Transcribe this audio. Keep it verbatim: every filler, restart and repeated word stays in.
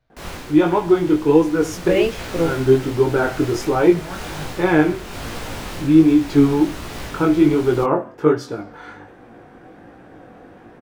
We are not going to close this page. I'm going to go back to the slide, and we need to continue with our third step.